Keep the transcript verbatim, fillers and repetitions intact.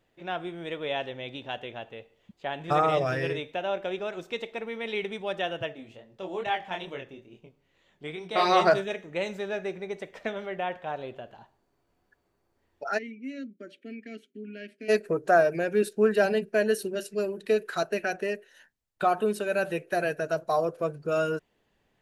ना अभी भी मेरे को याद है मैगी खाते खाते शांति से ग्रैंड देखता था और कभी कभार उसके चक्कर में मैं लेट भी पहुंच जाता था ट्यूशन, तो वो डांट खानी पड़ती थी। लेकिन क्या ग्रैंड सीजर देखने के चक्कर में मैं डांट खा लेता था। भाई ये बचपन का स्कूल लाइफ का एक होता है। मैं भी स्कूल जाने के पहले सुबह सुबह उठ के खाते खाते कार्टून्स वगैरह देखता रहता था, पावर पफ गर्ल्स,